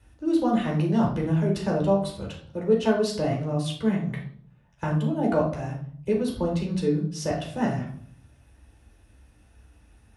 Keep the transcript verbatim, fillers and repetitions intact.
There was one hanging up in a hotel at Oxford, at which I was staying last spring, and when I got there, it was pointing to Set Fair.